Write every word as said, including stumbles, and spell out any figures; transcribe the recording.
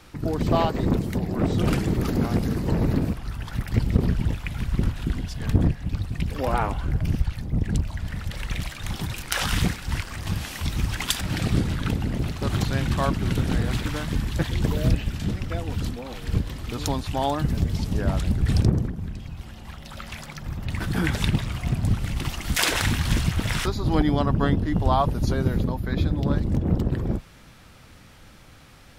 Before stocking is what we're assuming. Wow. Is that the same carp that was in there yesterday? Yeah, I think that one's smaller. This one's smaller? I think so. Yeah, I think it's This is when you want to bring people out that say there's no fish in the lake.